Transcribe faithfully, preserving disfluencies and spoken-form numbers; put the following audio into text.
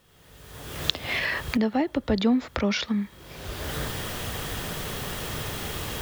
давай попадем в прошлом